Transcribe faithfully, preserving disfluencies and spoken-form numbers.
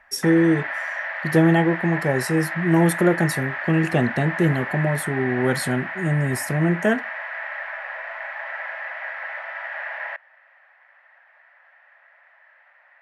Sí, yo también hago como que a veces no busco la canción con el cantante, no como su versión en instrumental.